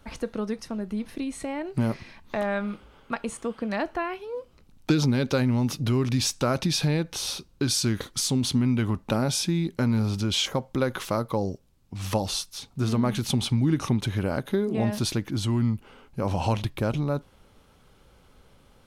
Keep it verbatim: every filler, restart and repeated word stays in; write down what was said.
echte product van de diepvries zijn. Ja. Um, maar is het ook een uitdaging? Het is een uitdaging, want door die statischheid is er soms minder rotatie en is de schapplek vaak al vast. Dus dat mm. maakt het soms moeilijker om te geraken, yeah. want het is like zo'n ja, harde kern.